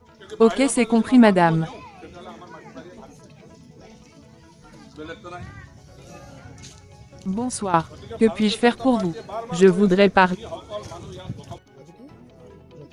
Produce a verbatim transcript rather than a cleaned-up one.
Ok, c'est compris, madame. Bonsoir. Que puis-je faire pour vous? Je voudrais parler.